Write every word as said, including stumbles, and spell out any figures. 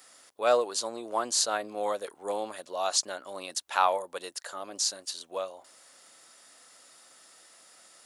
Well, it was only one sign more that Rome had lost not only its power, but its common sense as well.